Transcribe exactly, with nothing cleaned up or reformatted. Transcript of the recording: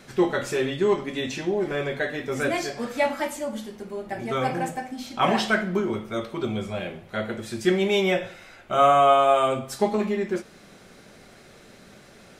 кто как себя ведет, где чего, наверное, какие-то записи. Знаешь, вот я бы хотела бы, чтобы это было так, я да. как раз так не считаю. А может так было, откуда мы знаем, как это все. Тем не менее, э, сколько лагерей ты...